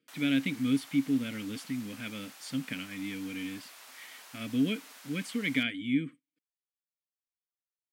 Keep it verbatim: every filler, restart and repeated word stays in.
Too bad. I think most people that are listening will have a some kind of idea what it is. Uh, but what what sort of got you